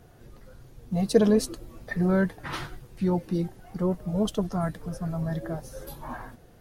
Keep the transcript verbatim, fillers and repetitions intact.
Naturalist Edward Popeig wrote most of the articles on the Americas.